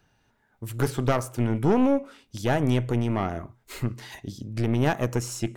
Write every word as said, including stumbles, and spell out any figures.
В Государственную Думу я не понимаю. Для меня это сек...